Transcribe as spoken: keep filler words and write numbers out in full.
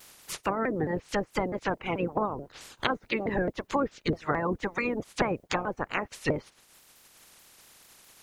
Foreign Minister Senator Penny Wong, asking her to push Israel to reinstate Gaza access.